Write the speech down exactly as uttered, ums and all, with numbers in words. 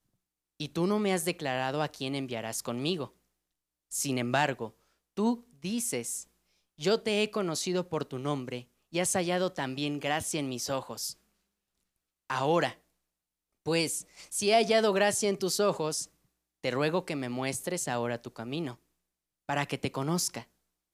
y tú no me has declarado a quién enviarás conmigo. Sin embargo, tú dices, yo te he conocido por tu nombre y has hallado también gracia en mis ojos. Ahora, pues, si he hallado gracia en tus ojos, te ruego que me muestres ahora tu camino, para que te conozca